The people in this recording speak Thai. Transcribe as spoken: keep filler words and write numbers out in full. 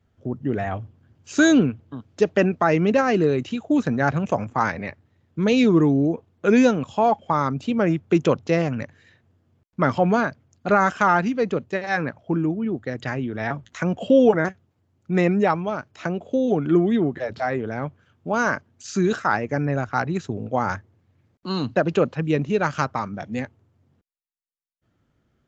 พุธอยู่แล้วซึ่งจะเป็นไปไม่ได้เลยที่คู่สัญญาทั้งสองฝ่ายเนี่ยไม่รู้เรื่องข้อความที่มาไปจดแจ้งเนี่ยหมายความว่าราคาที่ไปจดแจ้งเนี่ยคุณรู้อยู่แก่ใจอยู่แล้วทั้งคู่นะเน้นย้ำว่าทั้งคู่รู้อยู่แก่ใจอยู่แล้วว่าซื้อขายกันในราคาที่สูงกว่าแต่ไปจดทะเบียนที่ราคาต่ำแบบเนี้ย